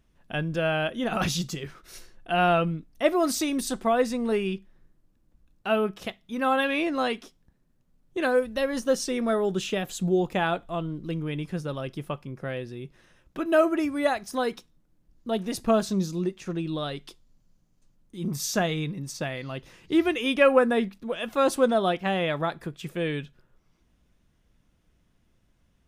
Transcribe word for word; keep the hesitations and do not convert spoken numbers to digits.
And, uh, you know, as you do. Um, everyone seems surprisingly okay. You know what I mean? Like, you know, there is the scene where all the chefs walk out on Linguini because they're like, you're fucking crazy. But nobody reacts like, like this person is literally like, insane, insane. Like, even Ego, when they, at first when they're like, hey, a rat cooked your food.